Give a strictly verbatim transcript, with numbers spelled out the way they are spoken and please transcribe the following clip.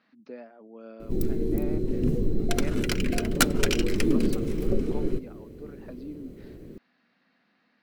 إبداع و وفنان وجامد، والدور والممثل الدور القوي أو الدور الحزين